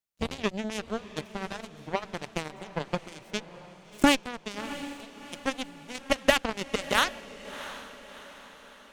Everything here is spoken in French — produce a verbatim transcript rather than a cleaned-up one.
Quel est le numéro de travail du droit de la Canadien pour voter ici? cinquante et un. Quelle date on était?